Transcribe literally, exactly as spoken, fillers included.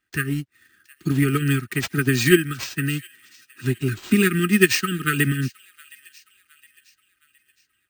taille pour violon et orchestre de Jules Massenet avec la Philharmonie de chambre allemande.